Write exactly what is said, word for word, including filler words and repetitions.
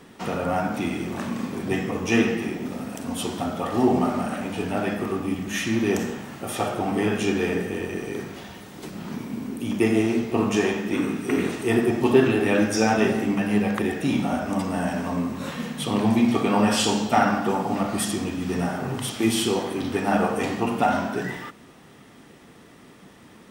portare avanti dei progetti, non soltanto a Roma, ma in generale quello di riuscire a far convergere eh, idee, progetti eh, e, e poterle realizzare in maniera creativa. Non, non, sono convinto che non è soltanto una questione di denaro, spesso il denaro è importante,